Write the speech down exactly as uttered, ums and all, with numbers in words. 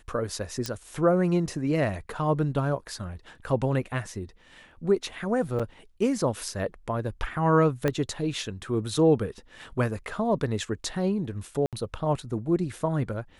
processes are throwing into the air carbon dioxide, carbonic acid, which, however, is offset by the power of vegetation to absorb it, where the carbon is retained and forms a part of the woody fibre,